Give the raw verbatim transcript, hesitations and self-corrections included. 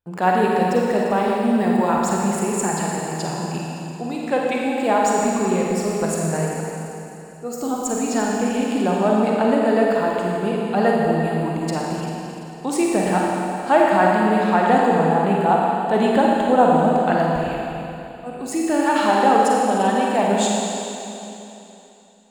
कार्य एकत्रित कर पाई हूँ, मैं वो आप सभी से साझा करना चाहूँगी। उम्मीद करती हूँ कि आप सभी को ये एपिसोड पसंद आएगा। दोस्तों, हम सभी जानते हैं कि लाहौर में अलग अलग घाटियों में अलग बोलियाँ बोली जाती हैं। उसी तरह हर घाटी में हालडा को मनाने का तरीका थोड़ा बहुत अलग है और उसी तरह हालडा उत्सव मनाने के अनुसार